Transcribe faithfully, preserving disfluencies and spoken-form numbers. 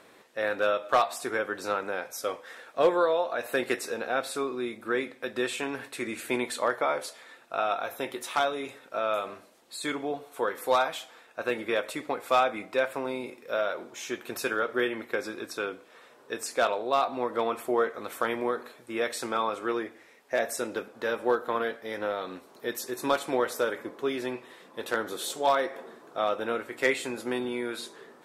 And uh, props to whoever designed that. So overall, I think it's an absolutely great addition to the Phoenix Archives. Uh, I think it's highly um, suitable for a flash. I think if you have two point five, you definitely uh, should consider upgrading, because it, it's a it's got a lot more going for it on the framework. The X M L has really had some dev, dev work on it, and um, it's it's much more aesthetically pleasing in terms of swipe, uh, the notifications menus.